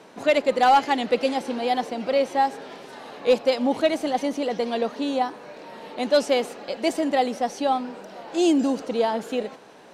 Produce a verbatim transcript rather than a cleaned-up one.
Mujeres que trabajan en pequeñas y medianas empresas, este, mujeres en la ciencia y la tecnología, entonces descentralización, industria, es decir,